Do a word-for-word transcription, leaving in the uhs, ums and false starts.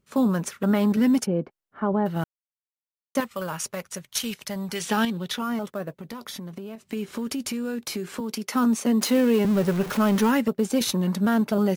Performance remained limited, however. Several aspects of Chieftain design were trialed by the production of the F B forty-two oh two forty ton Centurion with a reclined driver position and mantel